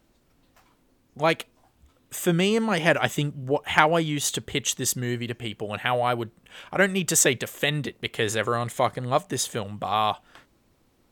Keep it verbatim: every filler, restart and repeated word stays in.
like, for me in my head, I think what how I used to pitch this movie to people and how I would... I don't need to say defend it because everyone fucking loved this film, bar